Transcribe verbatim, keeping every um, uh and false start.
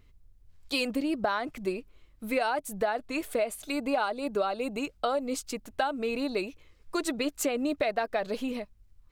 ਕੇਂਦਰੀ ਬੈਂਕ ਦੇ ਵਿਆਜ ਦਰ ਦੇ ਫੈਸਲੇ ਦੇ ਆਲੇ ਦੁਆਲੇ ਦੀ ਅਨਿਸ਼ਚਿਤਤਾ ਮੇਰੇ ਲਈ ਕੁੱਝ ਬੇਚੈਨੀ ਪੈਦਾ ਕਰ ਰਹੀ ਹੈ।